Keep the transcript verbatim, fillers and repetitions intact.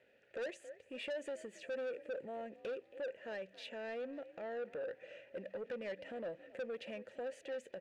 First, he shows us his twenty-eight foot long, eight foot high Chime Arbor, an open-air tunnel from which hang clusters of